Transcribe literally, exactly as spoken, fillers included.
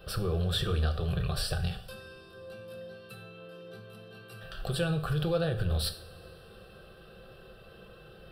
すごい面白いなと思いましたね。こちらのクルトガダイブの